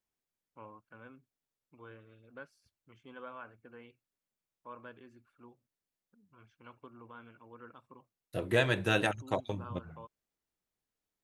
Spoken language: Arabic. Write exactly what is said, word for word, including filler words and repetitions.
اه تمام. وبس مشينا بقى بعد كده ايه، حوار بقى الايزك فلو، مشيناه كله بقى من اوله لاخره. طب جامد، ده ليه علاقة والتولز بقى والحوار.